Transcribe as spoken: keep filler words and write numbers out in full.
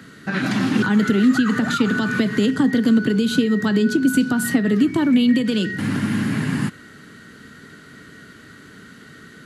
අනතුරින් ජීවිතක්ෂයට පත් පැත්තේ කතරගම ප්‍රදේශයේම පදිංචි විසිපස් හැවිරිදි තරුණයින් දෙදෙනෙක්